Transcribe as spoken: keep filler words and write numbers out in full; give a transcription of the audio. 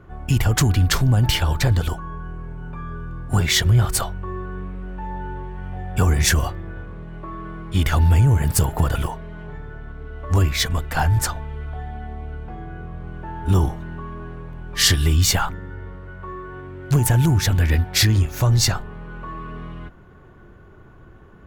一条注定充满挑战的路，为什么要走？有人说，一条没有人走过的路，为什么敢走？路是理想，为在路上的人指引方向。